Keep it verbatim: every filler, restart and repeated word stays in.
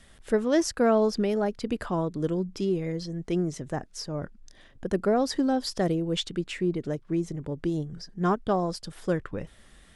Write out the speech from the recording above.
Frivolous girls may like to be called little dears and things of that sort, but the girls who love study wish to be treated like reasonable beings, not dolls to flirt with.